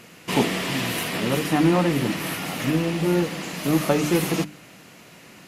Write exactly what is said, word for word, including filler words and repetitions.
വളരെ ക്ഷമയോടെ ഇരിക്കും. അതുകൊണ്ട് പൈസ എടുത്തിട്ട്